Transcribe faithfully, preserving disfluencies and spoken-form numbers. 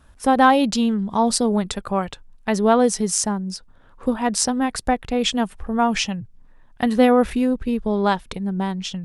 Sadaijin also went to court, as well as his sons, who had some expectation of promotion, and there were few people left in the mansion.